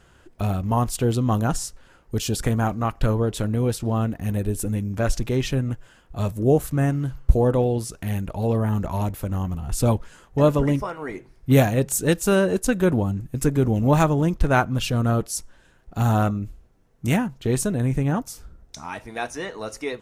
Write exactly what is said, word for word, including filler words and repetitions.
uh, Monsters Among Us, which just came out in October. It's our newest one, and it is an investigation of wolfmen, portals, and all-around odd phenomena. So we'll have a link. Fun read. Yeah, it's it's a it's a good one. It's a good one. We'll have a link to that in the show notes. Um, yeah, Jason, anything else? I think that's it. Let's get